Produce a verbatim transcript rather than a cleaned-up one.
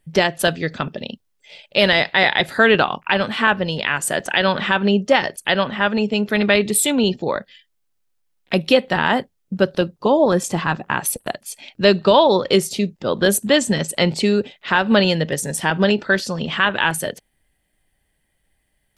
debts of your company. And I, I, I've heard it all. I don't have any assets. I don't have any debts. I don't have anything for anybody to sue me for. I get that. But the goal is to have assets. The goal is to build this business and to have money in the business, have money personally, have assets.